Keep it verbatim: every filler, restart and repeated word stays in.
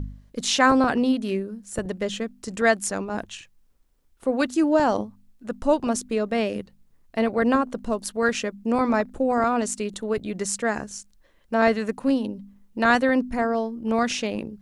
"It shall not need you," said the bishop, "to dread so much. For wit you well, the Pope must be obeyed, and it were not the Pope's worship, nor my poor honesty to wit you distressed, neither the Queen, neither in peril nor shame,